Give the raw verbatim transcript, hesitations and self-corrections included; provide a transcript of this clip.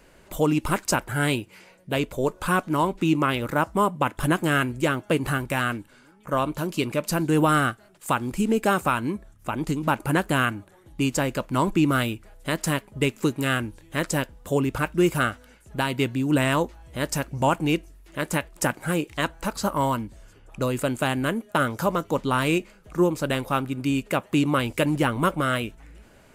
โพลิพัทจัดให้ได้โพสต์ภาพน้องปีใหม่รับมอบบัตรพนักงานอย่างเป็นทางการพร้อมทั้งเขียนแคปชั่นด้วยว่าฝันที่ไม่กล้าฝันฝันถึงบัตรพนักงานดีใจกับน้องปีใหม่แฮชแท็กเด็กฝึกงานแฮชแท็กโพลิพัทด้วยค่ะได้เดบิวต์แล้วแฮชแท็กบอสนิดแฮชแท็กจัดให้แอปทักษะออนโดยแฟนๆนั้นต่างเข้ามากดไลค์ร่วมแสดงความยินดีกับปีใหม่กันอย่างมากมาย